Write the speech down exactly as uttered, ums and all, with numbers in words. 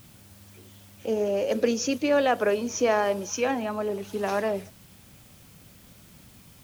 Eh, en principio la provincia de Misiones, digamos, los legisladores